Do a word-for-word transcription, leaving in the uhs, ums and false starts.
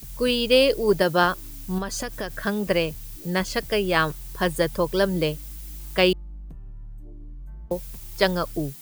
ꯀꯨꯏꯔꯦ ꯎꯗꯕ, ꯃꯁꯛꯀ ꯈꯪꯗ꯭ꯔꯦ, ꯅꯁꯛꯀ ꯌꯥꯝ ꯐꯖꯊꯣꯛꯂꯝꯂꯦ, ꯀꯩ ꯆꯪꯉꯛꯎ꯫